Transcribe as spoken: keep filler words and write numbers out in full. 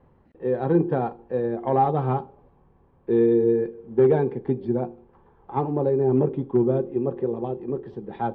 arinta colaadaha deegaanka ka jira waxaan u maleynayaa markii koobaad iyo markii labaad iyo markii saddexaad